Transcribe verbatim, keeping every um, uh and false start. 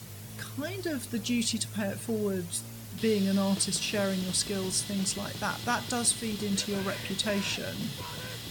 kind of the duty to pay it forward, being an artist, sharing your skills, things like that, that does feed into your reputation.